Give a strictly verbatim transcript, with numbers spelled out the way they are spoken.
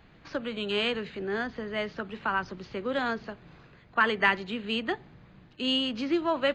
sobre dinheiro e finanças, é sobre falar sobre segurança, qualidade de vida e desenvolver